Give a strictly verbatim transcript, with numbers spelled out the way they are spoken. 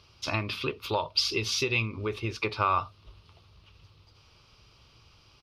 and flip-flops is sitting with his guitar.